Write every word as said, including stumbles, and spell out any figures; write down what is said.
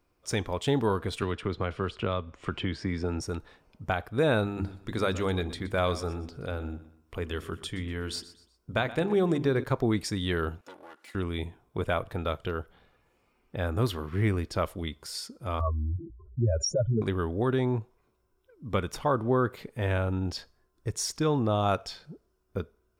Saint Paul Chamber Orchestra, which was my first job for two seasons. And back then, because I joined in two thousand and played there for two years, back then we only did a couple weeks a year that were truly without conductor. And those were really tough weeks. Um, yeah, it's definitely rewarding, but it's hard work, and it's still not a